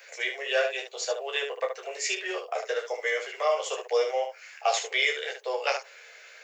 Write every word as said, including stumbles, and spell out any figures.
Tuvimos ya que esto se apure por parte del municipio. Al tener convenio firmado, nosotros podemos asumir estos gastos.